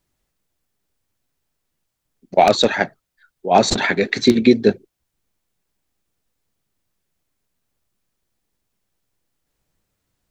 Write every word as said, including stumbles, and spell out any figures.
وعصر حاجة، وعصر حاجات كتير جدا.